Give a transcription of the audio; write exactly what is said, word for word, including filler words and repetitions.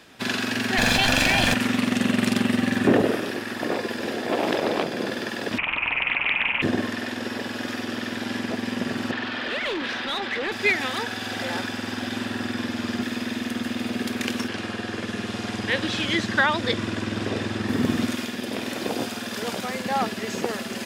Good up here, huh? Yeah. Maybe she just crawled it. We'll find out this summer.